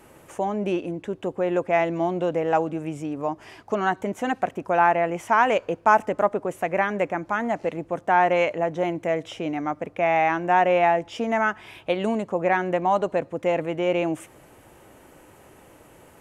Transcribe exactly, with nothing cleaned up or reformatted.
fondi in tutto quello che è il mondo dell'audiovisivo, con un'attenzione particolare alle sale, e parte proprio questa grande campagna per riportare la gente al cinema, perché andare al cinema è l'unico grande modo per poter vedere un film